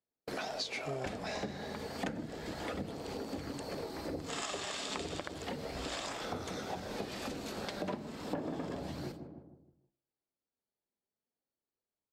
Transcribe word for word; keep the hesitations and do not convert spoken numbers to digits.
Let's try it.